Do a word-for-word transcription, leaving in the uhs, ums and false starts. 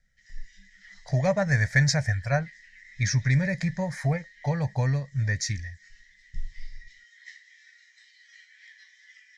Jugaba de defensa central y su primer equipo fue Colo-Colo de Chile.